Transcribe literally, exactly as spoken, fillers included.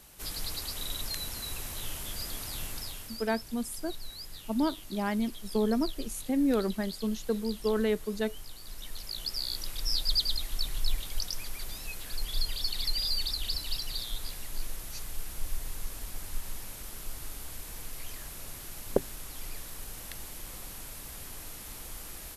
Bırakması ama yani zorlamak da istemiyorum. Hani, sonuçta bu zorla yapılacak.